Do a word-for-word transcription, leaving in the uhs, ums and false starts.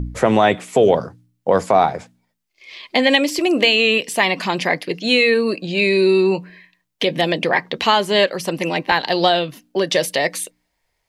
from like four or five. And then I'm assuming they sign a contract with you, you give them a direct deposit or something like that. I love logistics.